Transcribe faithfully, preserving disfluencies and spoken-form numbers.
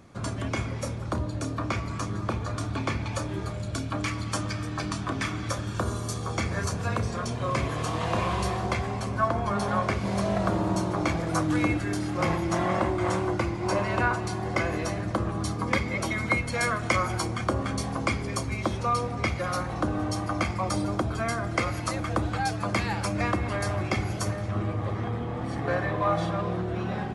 Let it wash over me.